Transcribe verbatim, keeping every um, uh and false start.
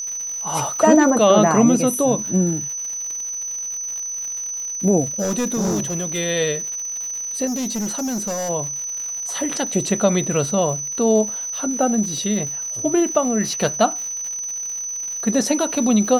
아 집단하면 또 그러니까 나 그러면서 아니겠어. 또 음. 뭐? 어제도 어. 저녁에 샌드위치를 사면서 살짝 죄책감이 들어서 또 한다는 짓이 호밀빵을 시켰다? 근데 생각해 보니까